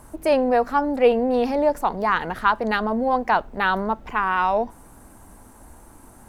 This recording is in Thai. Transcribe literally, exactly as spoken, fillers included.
จริง Welcome Drink มีให้เลือกสองอย่างนะคะเป็นน้ำมะม่วงกับน้ำมะพร้าว